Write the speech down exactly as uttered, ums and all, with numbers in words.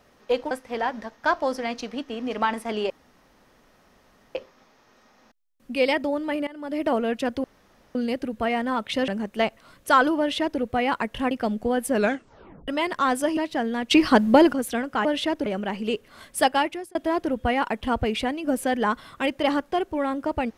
एकूण व्यवस्थेला धक्का पोहोचण्याची भीती निर्माण झाली आहे। गेल्या दोन महिन्यांमध्ये डॉलरच्या तुलनेत रुपयानं अक्षर घातलंय। चालू वर्षात रुपया अठरा कमकुवत झाला। दरम्यान आजही चलनाची हतबल घसरण काही वर्षात कायम राहिली। सकाळच्या सत्रात रुपया अठरा पैशांनी घसरला आणि त्र्याहत्तर पूर्णांक